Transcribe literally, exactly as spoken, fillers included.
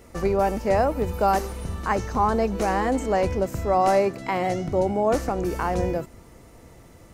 Everyone here, we've got iconic brands like Lefroy and Bowmore from the island of